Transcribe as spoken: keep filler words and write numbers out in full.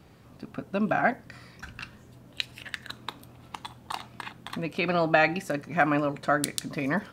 to put them back. And they came in a little baggie so I could have my little Target container.